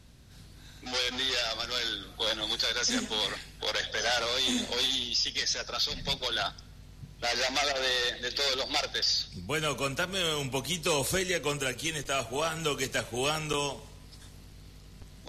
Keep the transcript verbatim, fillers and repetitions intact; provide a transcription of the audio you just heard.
Buen día, Manuel. Bueno, muchas gracias por, por esperar. Hoy hoy sí que se atrasó un poco la, la llamada de, de todos los martes. Bueno, contame un poquito, Ofelia, contra quién estás jugando, qué estás jugando.